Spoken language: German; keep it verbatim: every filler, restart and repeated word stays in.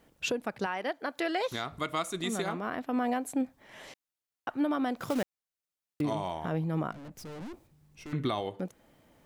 Schön verkleidet natürlich. Ja, was warst du dieses Jahr? Mal einfach mal einen ganzen... Ich hab nochmal meinen Krümmel. Oh. Habe ich nochmal angezogen. Schön blau.